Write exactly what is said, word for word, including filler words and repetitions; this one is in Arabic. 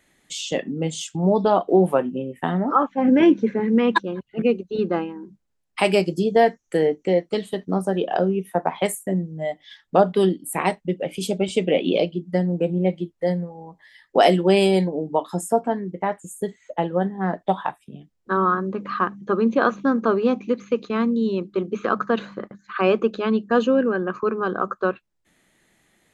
مش مش موضة اوفر يعني، فاهمة؟ اه فهماكي فهماكي، يعني حاجة جديدة يعني. حاجة جديدة ت- ت- تلفت نظري قوي. فبحس ان برضو ساعات بيبقى في شباشب رقيقة جدا وجميلة جدا و... والوان، وخاصة بتاعت الصيف الوانها تحف يعني. اه عندك حق. طب انتي اصلا طبيعة لبسك يعني بتلبسي اكتر في في حياتك يعني كاجوال ولا فورمال اكتر؟